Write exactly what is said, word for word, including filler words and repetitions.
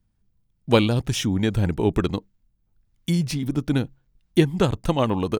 വല്ലാത്ത ശൂന്യത അനുഭവപ്പെടുന്നു. ഈ ജീവിതത്തിന് എന്ത് അർത്ഥമാണുള്ളത്?